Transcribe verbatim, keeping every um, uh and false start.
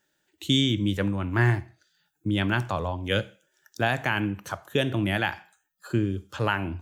ที่มีจำนวนมากมีอำนาจต่อรองเยอะและการขับเคลื่อนตรงนี้แหละคือพลัง